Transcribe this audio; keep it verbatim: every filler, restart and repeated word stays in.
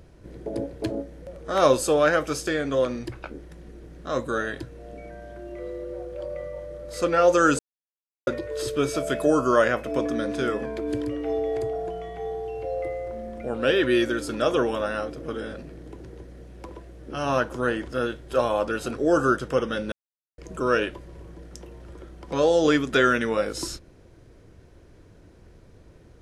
Oh, so I have to stand on... Oh, great. So now there's a specific order I have to put them in, too. Or maybe there's another one I have to put in. Ah, great. The, ah, there's an order to put them in now. Great. Well, I'll leave it there anyways.